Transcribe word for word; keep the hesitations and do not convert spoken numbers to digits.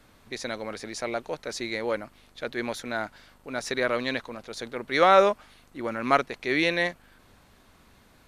empiecen a comercializar la costa, así que bueno, ya tuvimos una, una serie de reuniones con nuestro sector privado y bueno, el martes que viene